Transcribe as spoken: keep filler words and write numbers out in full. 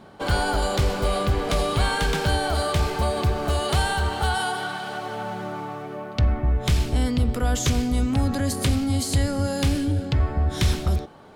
Я не прошу ни мудрости, ни силы.